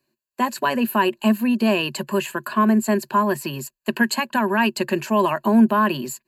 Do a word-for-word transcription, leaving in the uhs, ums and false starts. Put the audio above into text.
That's why they fight every day to push for common-sense policies that protect our right to control our own bodies